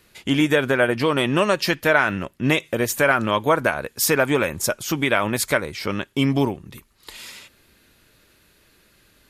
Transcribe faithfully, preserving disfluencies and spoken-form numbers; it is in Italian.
I leader della regione non accetteranno né resteranno a guardare se la violenza subirà un'escalation in Burundi.